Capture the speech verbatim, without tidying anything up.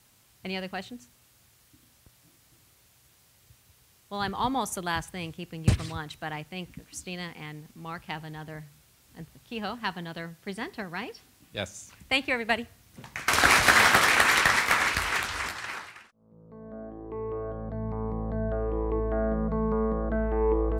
Any other questions? Well, I'm almost the last thing keeping you from lunch, but I think Christina and Mark have another, and Kehoe have another presenter, right? Yes. Thank you, everybody.